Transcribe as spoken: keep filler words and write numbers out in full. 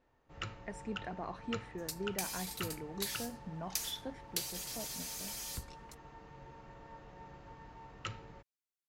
Es gibt aber auch hierfür weder archäologische noch schriftliche Zeugnisse.